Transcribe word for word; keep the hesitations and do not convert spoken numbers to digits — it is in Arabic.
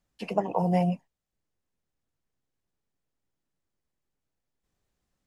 كده من الأغنية.